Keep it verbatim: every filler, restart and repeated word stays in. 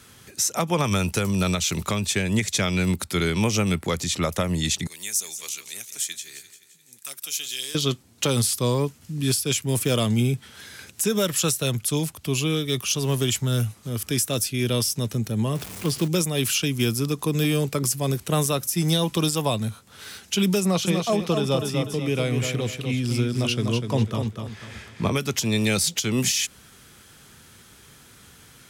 z abonamentem na naszym koncie niechcianym, który możemy płacić latami, jeśli go nie zauważymy. Jak to się dzieje? Tak to się dzieje, że często jesteśmy ofiarami cyberprzestępców, którzy, jak już rozmawialiśmy w tej stacji raz na ten temat, po prostu bez najwyższej wiedzy dokonują tak zwanych transakcji nieautoryzowanych, czyli bez naszej, naszej autoryzacji, autoryzacji pobierają, pobierają środki, środki z, z naszego, naszego konta. konta. Mamy do czynienia z czymś,